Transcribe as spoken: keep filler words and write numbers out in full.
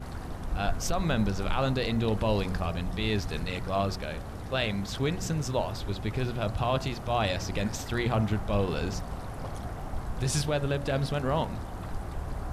Uh, some members of Allender Indoor Bowling Club in Bearsden near Glasgow claim Swinson's loss was because of her party's bias against three hundred bowlers. This is where the Lib Dems went wrong.